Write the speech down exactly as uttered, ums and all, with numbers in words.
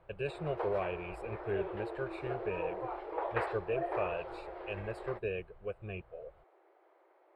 Additional varieties include Mister Chew Big, Mister Big Fudge, and Mister Big with Maple.